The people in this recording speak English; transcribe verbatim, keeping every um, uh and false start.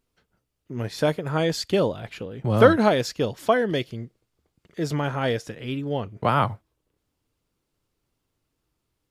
My second highest skill, actually. Wow. Third highest skill, fire making, is my highest at eighty-one. Wow.